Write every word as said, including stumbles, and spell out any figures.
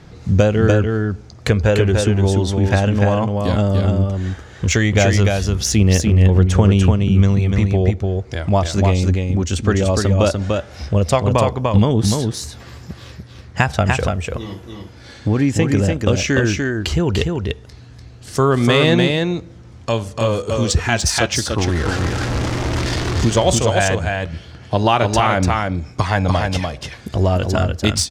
better, better competitive, competitive Super Bowls, Super Bowls we've had in a while. In a while. Yeah, um, yeah. I'm sure you guys, sure you guys have, have seen it. Seen it over twenty, twenty million people, people yeah, watch, yeah. The watch the game, which is pretty, which is awesome. pretty awesome. But, but when I talk, about, talk about most, most halftime, halftime show, show. Mm-hmm. what do you think, what do you of, think that? of that? Usher, Usher killed it. Killed it. For a For man, a man of uh, who's uh, had, who's such, had a such a career, who's also, who's also had, had a lot of, a time, lot of time behind the behind mic. The mic. A lot of time. It's